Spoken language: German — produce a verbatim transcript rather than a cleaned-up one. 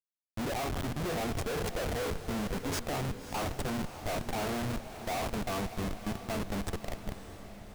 Die Archivierung selbst erfolgt in Registern, Akten, Dateien, Datenbanken, Büchern usw.